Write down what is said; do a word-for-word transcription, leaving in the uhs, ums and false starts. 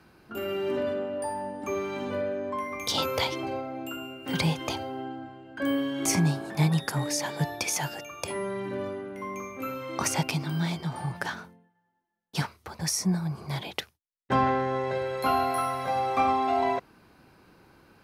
携帯、プレー店、常に何かを探って探って、お酒の前の方がよっぽど素直になれる。